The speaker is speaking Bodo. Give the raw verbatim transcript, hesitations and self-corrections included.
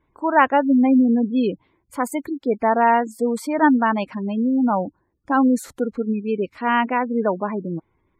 खौरागा बुंनाय मोनोदि सासे क्रिकेटारा जौसे रान बानायखांनायनि उनाव गावनि सुथुरफोरनि बेरेखा गाज्रि राव बाहायदोंमोन।